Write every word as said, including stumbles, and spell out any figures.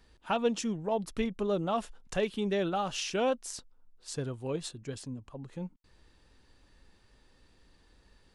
"Haven't you robbed people enough, taking their last shirts?" said a voice addressing the publican.